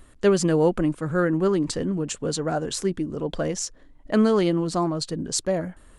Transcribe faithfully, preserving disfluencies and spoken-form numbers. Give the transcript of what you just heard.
There was no opening for her in Willington, which was a rather sleepy little place, and Lillian was almost in despair.